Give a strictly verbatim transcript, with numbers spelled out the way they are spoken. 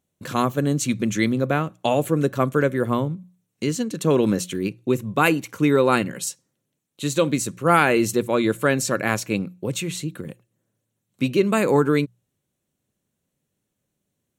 confidence you've been dreaming about, all from the comfort of your home, isn't a total mystery with Byte clear aligners. Just don't be surprised if all your friends start asking, "What's your secret?" Begin by ordering